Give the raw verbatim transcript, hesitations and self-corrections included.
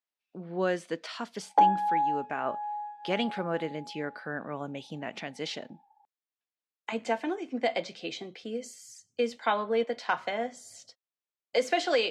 was the toughest thing for you about getting promoted into your current role and making that transition? I definitely think the education piece is probably the toughest, especially